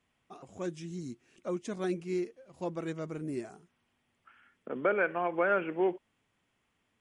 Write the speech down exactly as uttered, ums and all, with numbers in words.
خواجهی ئەو چ ڕەنگی خۆ بەڕێوەبرنیە؟ بەڵێ ناڤایاژ بۆ